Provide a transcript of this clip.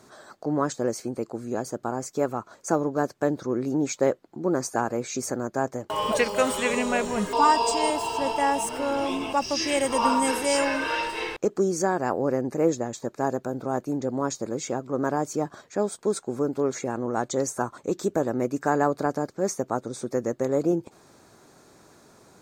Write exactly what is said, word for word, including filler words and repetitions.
Cu moaștele Sfintei Cuvioase Parascheva s-au rugat pentru liniște, bunăstare și sănătate. Încercăm să devenim mai buni. Pace sufletească, apropiere de Dumnezeu. Epuizarea, ore întregi de așteptare pentru a atinge moaștele și aglomerația și-au spus cuvântul și anul acesta. Echipele medicale au tratat peste patru sute de pelerini.